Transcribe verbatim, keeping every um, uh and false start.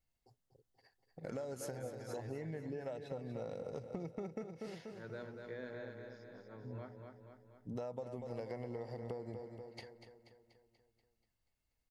لا بس احنا صاحيين من الليل عشان ادم كاش ادم واحد. ده برضو من الاغاني اللي بحبها دي.